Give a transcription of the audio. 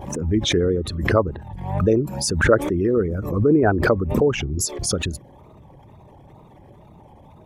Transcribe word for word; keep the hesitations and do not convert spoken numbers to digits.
of each area to be covered. Then subtract the area of any uncovered portions, such as